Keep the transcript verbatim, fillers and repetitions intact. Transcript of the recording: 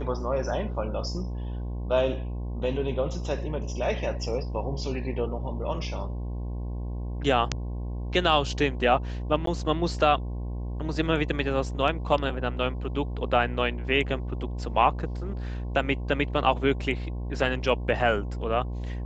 was Neues einfallen lassen, weil wenn du die ganze Zeit immer das Gleiche erzählst, warum soll ich die da noch einmal anschauen? Ja, genau, stimmt, ja. Man muss, man muss da, man muss immer wieder mit etwas Neuem kommen, mit einem neuen Produkt oder einem neuen Weg, ein Produkt zu marketen, damit, damit man auch wirklich seinen Job behält, oder?